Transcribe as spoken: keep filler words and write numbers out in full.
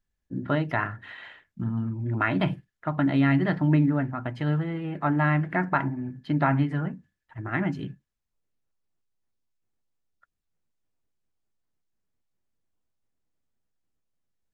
với cả ừm, máy này, có con a i rất là thông minh luôn, hoặc là chơi với online với các bạn trên toàn thế giới, thoải mái mà chị.